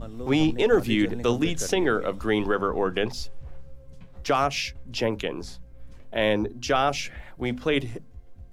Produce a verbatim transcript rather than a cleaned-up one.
we interviewed the lead singer of Green River Ordinance, Josh Jenkins. And Josh, we played